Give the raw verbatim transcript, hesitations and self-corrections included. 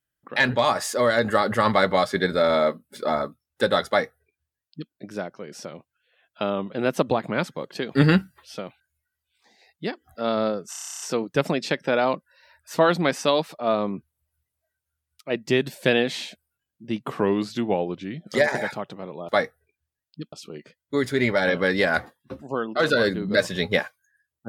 And Boss, or and draw, drawn by Boss, who did the uh, Dead Dog's Bite. Yep, exactly. So, um, and that's a Black Mask book too. Mm-hmm. So, yeah. Uh, so definitely check that out. As far as myself, um, I did finish the Crows duology. Yeah, I think I talked about it last. Bite. Yep, last week. We were tweeting about uh, it, but yeah, for I was uh, messaging. Yeah.